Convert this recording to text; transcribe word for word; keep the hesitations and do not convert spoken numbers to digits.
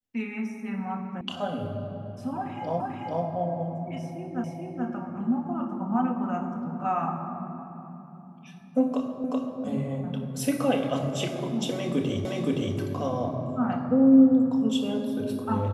ていうエッセイもあったり、はい。その辺、あ、ああ、エスイー だ、エスイー だったか、この頃とか、マルコだったとか、なんか、なんか、えっと、世界あっちこっち巡り、巡りとか、はい。こういう感じのやつですかあ、ね。